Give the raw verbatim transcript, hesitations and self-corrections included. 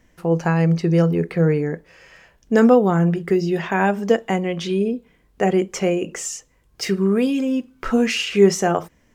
full-time to build your career. Number one, because you have the energy that it takes to really push yourself.